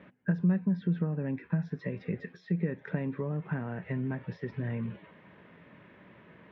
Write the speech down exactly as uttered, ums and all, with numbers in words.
As Magnus was rather incapacitated, Sigurd claimed royal power in Magnus's name.